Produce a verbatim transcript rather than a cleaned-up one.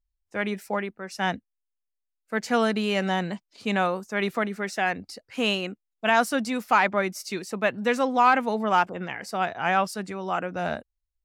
thirty to forty percent fertility and then, you know, thirty, forty percent pain. But I also do fibroids too. So, but there's a lot of overlap in there. So I, I also do a lot of the